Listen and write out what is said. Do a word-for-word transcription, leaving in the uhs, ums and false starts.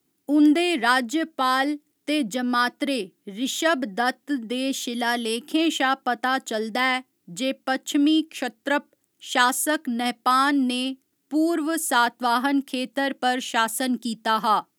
उं'दे राज्यपाल ते जमातरे ऋषभदत्त दे शिलालेखें शा पता चलदा ऐ जे पच्छमी क्षत्रप शासक नहपान ने पूर्व सातवाहन खेतर पर शासन कीता हा।